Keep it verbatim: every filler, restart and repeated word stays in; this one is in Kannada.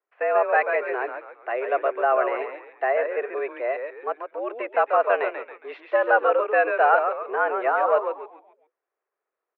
ಸೇವಾ ಪ್ಯಾಕೇಜ್ನಾಗ ತೈಲ ಬದಲಾವಣೆ, ಟೈರ್ ತಿರುಗುವಿಕೆ ಮತ್ತು ಪೂರ್ತಿ ತಪಾಸಣೆ ಇಷ್ಟೆಲ್ಲ ಬರುತ್ತೆ ಅಂತ ನಾನು ಯಾವತ್ತು